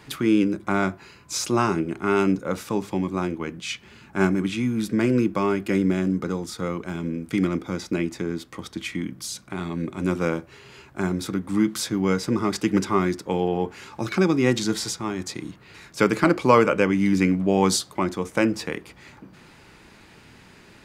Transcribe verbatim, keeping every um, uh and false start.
between uh, slang and a full form of language. Um, it was used mainly by gay men, but also um, female impersonators, prostitutes, um, and other um, sort of groups who were somehow stigmatized or, or kind of on the edges of society. So the kind of palaver that they were using was quite authentic.